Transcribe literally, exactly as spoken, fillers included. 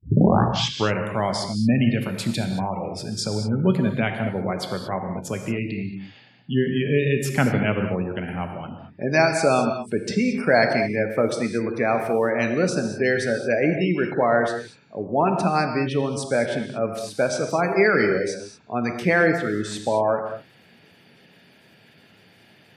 spread across many different two ten models. And so when you're looking at that kind of a widespread problem, it's like the A D, you're, it's kind of inevitable you're going to have one. And that's um, fatigue cracking that folks need to look out for. And listen, there's a, the A D requires a one-time visual inspection of specified areas on the carry-through spar